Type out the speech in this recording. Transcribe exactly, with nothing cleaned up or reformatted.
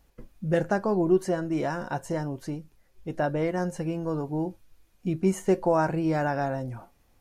Bertako gurutze handia atzean utzi, eta beherantz egingo dugu Ipiztekoarriaragaraino.